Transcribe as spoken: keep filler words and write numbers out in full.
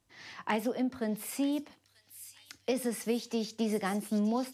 Also im Prinzip ist es wichtig, diese ganzen Muster